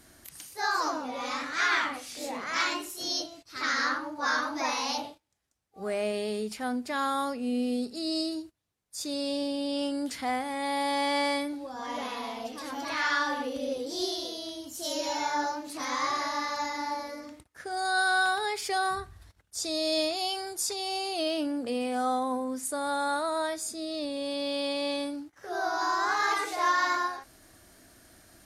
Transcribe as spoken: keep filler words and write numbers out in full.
宋元二使安西，唐王维。渭城朝雨浥轻尘，渭城朝雨浥轻尘。客舍青青柳色新。